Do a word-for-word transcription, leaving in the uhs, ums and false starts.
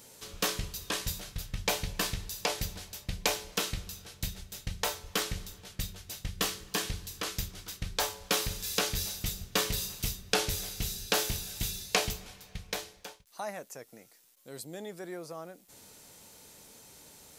Hi-hat technique. There's many videos on it.